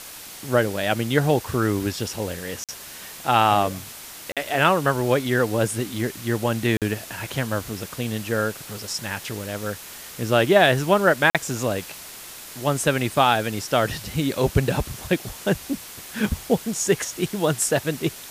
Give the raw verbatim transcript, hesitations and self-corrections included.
right away. I mean, your whole crew was just hilarious. Um, and I don't remember what year it was that your your one dude, I can't remember if it was a clean and jerk, if it was a snatch or whatever. He's like, yeah, his one rep max is like one seventy-five, and he started, he opened up like one, one sixty, one seventy.